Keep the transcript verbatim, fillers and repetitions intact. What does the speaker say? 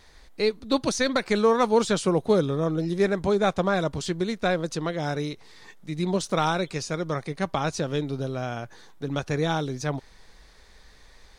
e dopo sembra che il loro lavoro sia solo quello, no? Non gli viene poi data mai la possibilità invece magari di dimostrare che sarebbero anche capaci, avendo del, del materiale, diciamo.